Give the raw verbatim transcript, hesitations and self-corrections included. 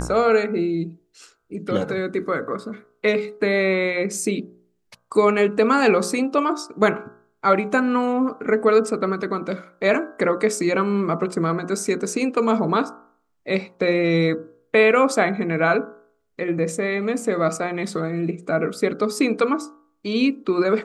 profesores y, y todo Claro. este tipo de cosas. Este, sí, con el tema de los síntomas, bueno, ahorita no recuerdo exactamente cuántos eran, creo que sí eran aproximadamente siete síntomas o más, este, pero, o sea, en general, el D C M se basa en eso, en listar ciertos síntomas y tú debes